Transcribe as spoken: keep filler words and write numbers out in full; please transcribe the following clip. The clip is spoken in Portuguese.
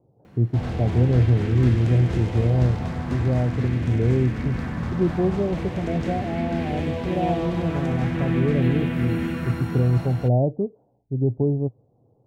liquidificador, né, G U I, usa R T G E, usa creme de leite, e depois você começa a misturar ainda na assadeira ali, esse, esse creme completo, e depois você